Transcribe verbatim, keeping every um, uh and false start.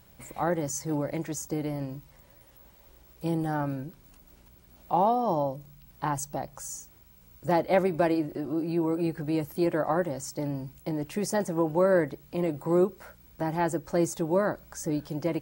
Artists who were interested in, in um, all aspects, that everybody, you, were, you could be a theater artist in, in the true sense of a word, in a group that has a place to work, so you can dedicate